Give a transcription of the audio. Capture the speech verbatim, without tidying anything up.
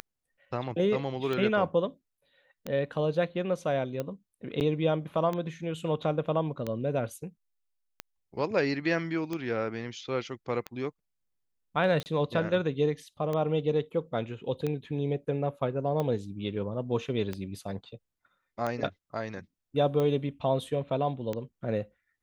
Tamam Şey, tamam olur öyle şey ne yapalım. yapalım? Ee, kalacak yeri nasıl ayarlayalım? Airbnb falan mı düşünüyorsun? Otelde falan mı kalalım? Ne dersin? Vallahi Airbnb olur ya. Benim şu sıralar çok para pulu yok. Aynen, şimdi Yani otellere de gereksiz para vermeye gerek yok bence. Otelin tüm nimetlerinden faydalanamayız gibi geliyor bana. Boşa veririz gibi sanki. Ya, aynen aynen. ya böyle bir pansiyon falan bulalım. Hani